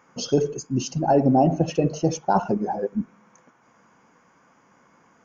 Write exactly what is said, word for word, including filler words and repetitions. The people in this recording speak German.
Schrift ist nicht in allgemein verständlicher Sprache gehalten.